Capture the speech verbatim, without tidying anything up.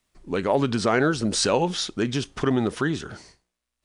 like all the designers themselves, they just put them in the freezer.